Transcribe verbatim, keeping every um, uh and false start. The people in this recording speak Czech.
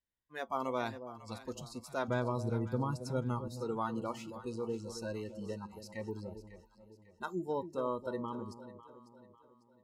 Dámy a pánové, za společností C T B vás zdraví Tomáš Cverna o sledování další epizody ze série Týden na pražské burze. Na úvod tady máme dispozici.